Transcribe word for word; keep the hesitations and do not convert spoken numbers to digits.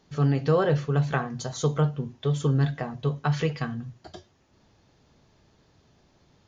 Fornitore fu la Francia, soprattutto sul mercato africano.